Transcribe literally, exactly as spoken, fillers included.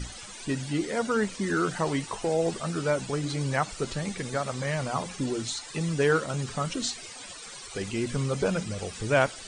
Did you ever hear how he crawled under that blazing naphtha tank and got a man out who was in there unconscious? They gave him the Bennett medal for that.